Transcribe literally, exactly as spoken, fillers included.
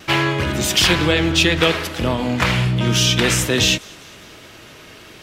Gdy skrzydłem cię dotkną, już jesteś